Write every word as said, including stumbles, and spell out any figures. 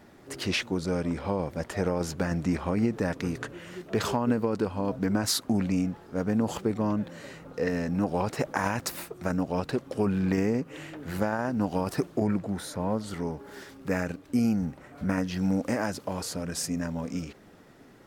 کشگذاری ها و ترازبندی های دقیق به خانواده ها، به مسئولین و به نخبگان نقاط عطف و نقاط قله و نقاط الگوساز رو در این مجموعه از آثار سینمایی